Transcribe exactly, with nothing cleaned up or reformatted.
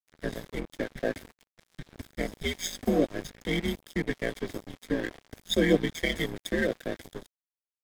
and an inkjet head. And each spool has eighty cubic inches of material, so you'll be changing material cartridges